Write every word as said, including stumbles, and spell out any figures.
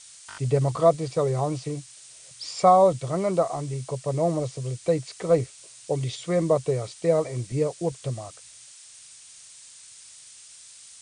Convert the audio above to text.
Die Demokratiese Alliansie sal dringende aan die Kopanong munisipaliteit skryf om die swembad te herstel en weer oop te maak.